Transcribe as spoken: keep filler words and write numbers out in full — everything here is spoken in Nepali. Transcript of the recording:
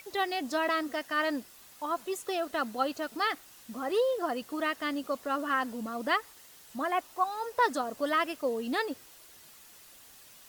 इन्टरनेट जडानका कारण अफिसको एउटा बैठकमा घरिघरि कुराकानीको प्रवाह गुमाउँदा मलाई कम त झर्को लागेको होइन नि।